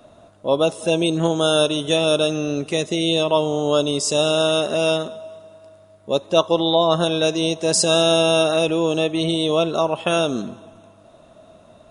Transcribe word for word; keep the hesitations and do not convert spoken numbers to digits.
وبث منهما رجالا كثيرا ونساء واتقوا الله الذي تساءلون به والأرحام